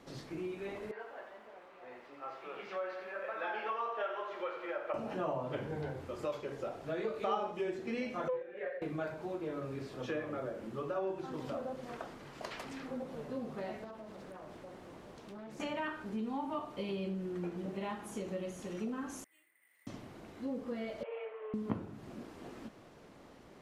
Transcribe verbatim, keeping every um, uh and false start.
Si scrive... Eh, chi si vuole iscrivere a l'amico Lotta non si può iscrivere a parlare. No, non sto scherzando. No, io, Fabio è iscritto e Marconi avevano chiesto. Cioè, vabbè, lo davo per scontato. Dunque, buonasera di nuovo e mh, grazie per essere rimasti. Dunque,